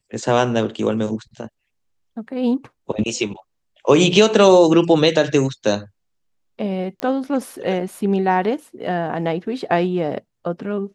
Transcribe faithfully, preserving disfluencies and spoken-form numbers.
esa banda porque igual me gusta. Ok. Buenísimo. Oye, ¿y qué otro grupo metal te gusta? Eh, todos los eh, similares eh, a Nightwish, hay eh, otro